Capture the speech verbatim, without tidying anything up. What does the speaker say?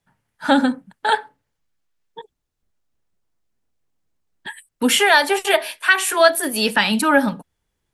不是啊，就是他说自己反应就是很